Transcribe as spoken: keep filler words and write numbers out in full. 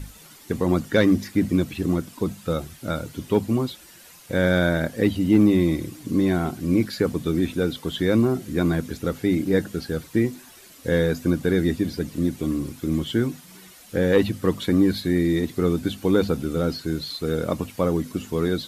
και πραγματικά ενισχύει την επιχειρηματικότητα ε, του τόπου μας. Ε, έχει γίνει μια νήξη από το δύο χιλιάδες είκοσι ένα για να επιστραφεί η έκταση αυτή ε, στην εταιρεία διαχείρισης ακινήτων του Δημοσίου. Ε, έχει προξενήσει, έχει προδοτήσει πολλές αντιδράσεις ε, από τους παραγωγικούς φορείς